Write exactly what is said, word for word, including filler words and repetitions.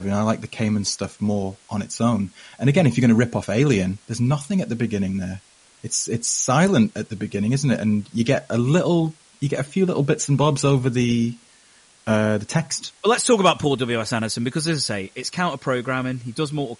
And I like the Kamen stuff more on its own. And again, if you're going to rip off Alien, there's nothing at the beginning there. It's it's silent at the beginning, isn't it? And you get a little, you get a few little bits and bobs over the uh, the text. Well, let's talk about Paul W S Anderson, because as I say, it's counter programming. He does Mortal